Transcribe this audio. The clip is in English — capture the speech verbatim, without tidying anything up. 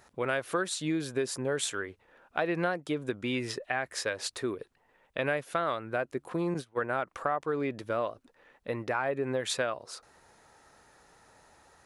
When I first used this nursery, I did not give the bees access to it, and I found that the queens were not properly developed and died in their cells.